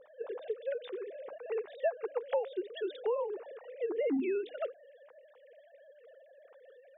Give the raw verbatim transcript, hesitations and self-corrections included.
Except that the pulse is too slow, and then use